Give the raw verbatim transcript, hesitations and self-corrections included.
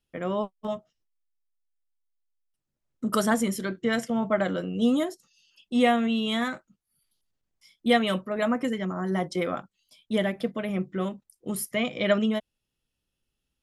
pero cosas instructivas como para los niños. Y había, y había un programa que se llamaba La Lleva. Y era que, por ejemplo, usted era un niño